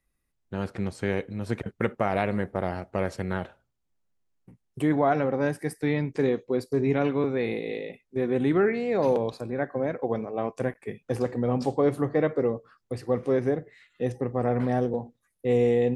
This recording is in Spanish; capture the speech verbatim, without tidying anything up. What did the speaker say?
Nada más que no sé, no sé qué prepararme para, para cenar. Yo igual, la verdad es que estoy entre pues pedir algo de, de delivery o salir a comer, o bueno, la otra que es la que me da un poco de flojera, pero pues igual puede ser, es prepararme algo.